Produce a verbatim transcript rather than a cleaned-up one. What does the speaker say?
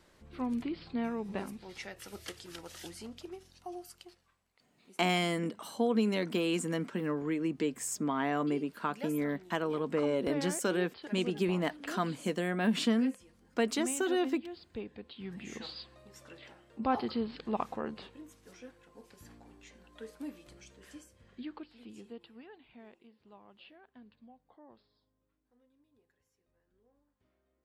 From this narrow band. Получается вот такими вот узенькими полоски. And holding their gaze and then putting a really big smile, maybe cocking your head a little bit and just sort of maybe giving that come hither motion, but just sort of... newspaper tube use. But it is lacquered. You could see that women hair is larger and more coarse.